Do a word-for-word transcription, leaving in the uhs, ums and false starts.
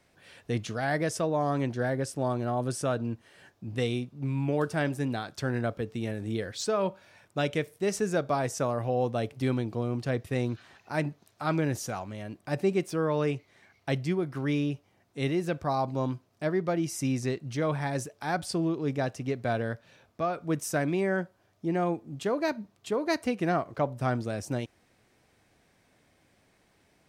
They drag us along and drag us along, and all of a sudden, they more times than not turn it up at the end of the year. So, like, if this is a buy, sell, or hold, like doom and gloom type thing, I'm I'm gonna sell, man. I think it's early. I do agree it is a problem. Everybody sees it. Joe has absolutely got to get better. But with Symir, you know, Joe got Joe got taken out a couple times last night.